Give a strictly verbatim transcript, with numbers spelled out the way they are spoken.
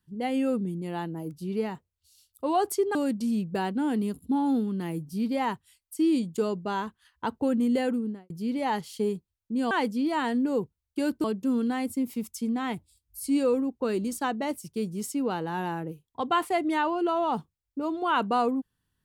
lẹ́yìn òmìnira Nàìjíríà. Owó tí náà tó di ìgbà náà ní pọ́ùn Nàìjíríà tí ìjọba akónilẹ́rú Nàìjíríà ṣe ní ọmọ Nàìjíríà ń lò kí ó tó ọdún nineteen fifty-nine tí orúkọ Elizabeth kejì sì wà lára rẹ̀. Ọbáfẹ́mi Awólọ́wọ̀ ló mú àbá orúkọ